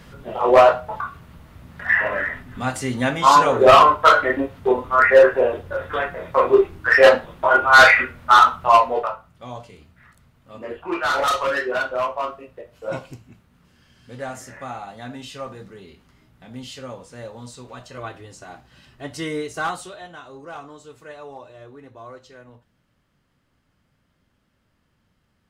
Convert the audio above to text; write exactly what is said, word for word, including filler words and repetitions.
Mati, nyami shiro. Okay. Meda sipa, nyami shiro bebre. Nyami shiro say wonso wachira wadwensa. Enti sa so e na owura no so frɛ e wo wini ba oro kire no.